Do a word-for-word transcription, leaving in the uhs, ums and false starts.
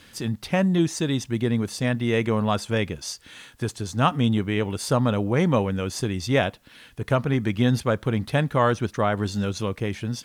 It's in ten new cities, beginning with San Diego and Las Vegas. This does not mean you'll be able to summon a Waymo in those cities yet. The company begins by putting ten cars with drivers in those locations,